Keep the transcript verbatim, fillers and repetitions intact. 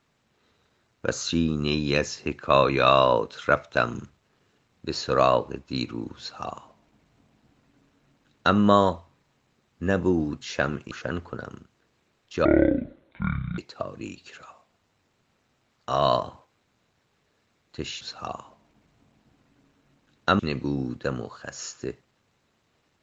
و سینه ای از حکایات رفتم به سراغ دیروزها. اما نبود شمعی روشن کنم جای تاریک را. آه تشنه‌ها، امن بودم و خسته،